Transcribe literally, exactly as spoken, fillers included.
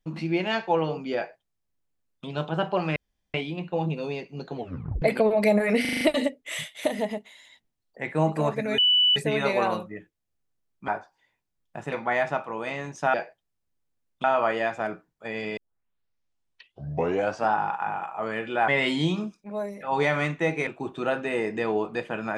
si vienes a Colombia y no pasas por Medellín, es como si no vienes, como... Es como que no vienes. Es como, como, como que no vienes a Colombia. Más. Así, vayas a Provenza, vayas al... Eh, vayas a, a, a ver la Medellín, Voy. Obviamente que culturas de, de, de Fernández.